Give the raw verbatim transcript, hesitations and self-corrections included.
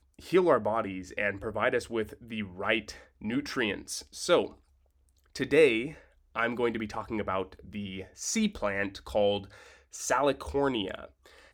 heal our bodies and provide us with the right nutrients. So today I'm going to be talking about the sea plant called Salicornia.